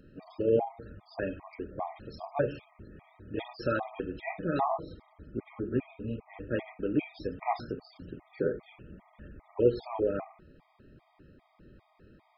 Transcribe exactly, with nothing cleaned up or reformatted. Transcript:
more than the practice of the outside of the Gentiles, which would really need to take beliefs and customs into the church. Also, uh,